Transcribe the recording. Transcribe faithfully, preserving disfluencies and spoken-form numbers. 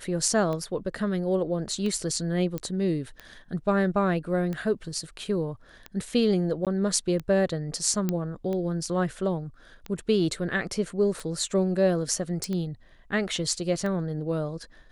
for yourselves what becoming all at once useless and unable to move, and by and by growing hopeless of cure, and feeling that one must be a burden to someone all one's life long, would be to an active, wilful, strong girl of seventeen, anxious to get on in the world,